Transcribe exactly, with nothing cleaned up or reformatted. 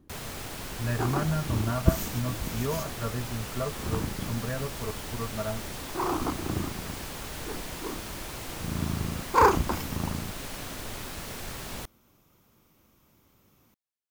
La hermana donada nos guió a través de un claustro sombreado por oscuros naranjos.